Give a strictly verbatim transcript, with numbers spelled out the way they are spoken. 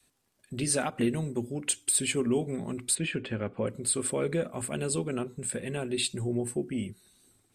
Diese Ablehnung beruht Psychologen und Psychotherapeuten zufolge auf einer sogenannten verinnerlichten Homophobie.